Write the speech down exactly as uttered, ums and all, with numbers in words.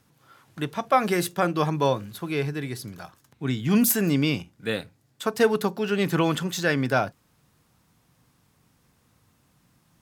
우리 팟빵 게시판도 한번 소개해드리겠습니다. 우리 윰스님이 네. 첫 회부터 꾸준히 들어온 청취자입니다.